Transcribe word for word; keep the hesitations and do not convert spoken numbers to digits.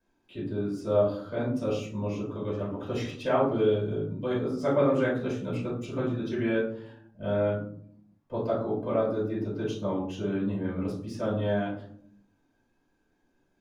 Kiedy zachęcasz może kogoś albo ktoś chciałby, bo ja zakładam, że jak ktoś na przykład przychodzi do ciebie, e, po taką poradę dietetyczną, czy nie wiem, rozpisanie